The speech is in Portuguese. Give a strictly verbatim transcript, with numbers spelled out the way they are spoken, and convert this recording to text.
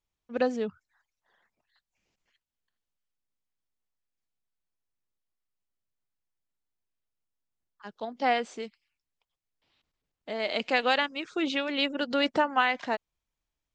no Brasil. Acontece. É, é que agora me fugiu o livro do Itamar, cara.